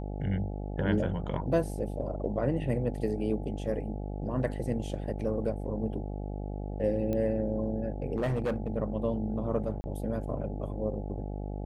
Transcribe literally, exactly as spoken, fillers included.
امم تمام، لا فاهمك اه. بس ف... وبعدين احنا جبنا تريزيجيه وبن شرقي، وعندك حسين الشحات لو رجع فورمته. آه... الاهلي جاب بن رمضان النهارده لو سمعت عن الاخبار وكده.